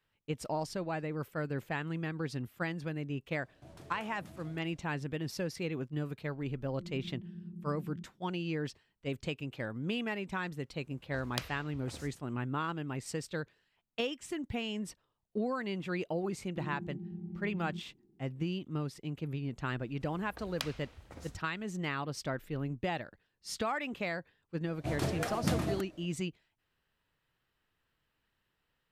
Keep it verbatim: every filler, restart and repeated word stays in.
It's also why they refer their family members and friends when they need care. I have for many times. I've been associated with NovaCare Rehabilitation for over twenty years. They've taken care of me many times. They've taken care of my family, most recently my mom and my sister. Aches and pains or an injury always seem to happen pretty much at the most inconvenient time, but you don't have to live with it. The time is now to start feeling better. Starting care with NovaCare team is also really easy.